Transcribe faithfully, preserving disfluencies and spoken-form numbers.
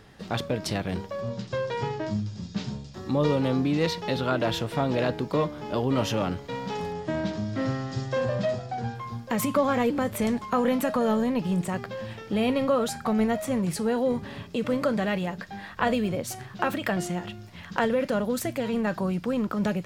aspertzearren. Modu honen bidez ez gara sofan geratuko egun osoan. Hasiko gara aipatzen haurrentzako dauden ekintzak. Lehenengoz, komendatzen dizuegu ipuin kontalariak. Adibidez, Afrikan zehar. Alberto Arguzek egindako ipuin kontaketa